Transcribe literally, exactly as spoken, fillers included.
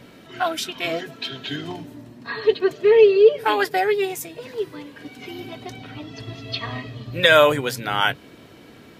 Oh, she did. To do. It was very easy. Oh, it was very easy. Anyone could see that the prince was charming. No, he was not.